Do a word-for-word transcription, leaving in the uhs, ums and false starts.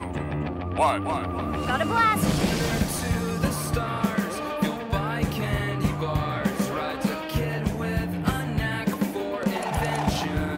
One. Got a blast. To the stars, you'll buy candy bars. Rides a kid with a knack for invention.